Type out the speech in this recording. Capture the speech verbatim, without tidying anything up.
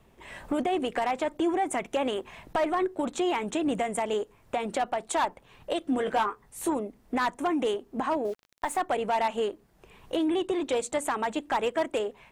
हृदयविकाराच्या तीव्र झटक्याने पैलवान कुडचे यांचे निधन झाले। त्यांच्या पश्चात एक मुलगा, सून, नातवंडे, भाऊ असा परिवार आहे। इंगळीतील ज्येष्ठ सामाजिक कार्यकर्ते